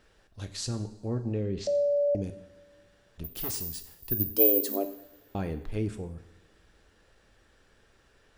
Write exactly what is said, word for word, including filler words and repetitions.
like some ordinary statement and kisses to the deeds what I and pay for.